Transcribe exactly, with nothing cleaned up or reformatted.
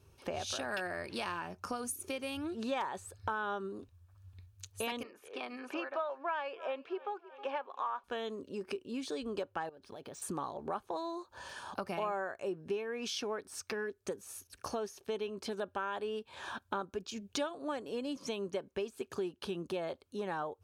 fabric. Sure, yeah, close fitting. Yes. Um, Second and skin, people, sort of. Right, and people have often, you could, usually you can get by with like a small ruffle, okay, or a very short skirt that's close fitting to the body, uh, but you don't want anything that basically can get, you know,